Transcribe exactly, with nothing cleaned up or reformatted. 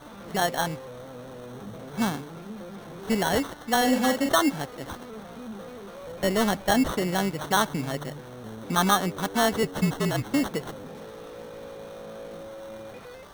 Ja, dann. Ha. Vielleicht, weil heute Dampf hatte. Elle hat ganz schön lang geschlafen heute. Mama und Papa sitzen schon am Frühstück.